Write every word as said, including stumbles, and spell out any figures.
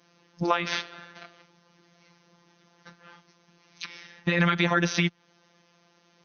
life. And it might be hard to see